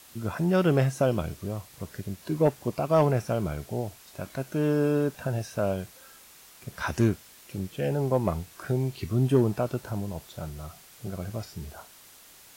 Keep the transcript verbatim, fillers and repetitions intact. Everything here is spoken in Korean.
그 한여름의 햇살 말고요. 그렇게 좀 뜨겁고 따가운 햇살 말고 진짜 따뜻한 햇살 가득 좀 쬐는 것만큼 기분 좋은 따뜻함은 없지 않나 생각을 해봤습니다.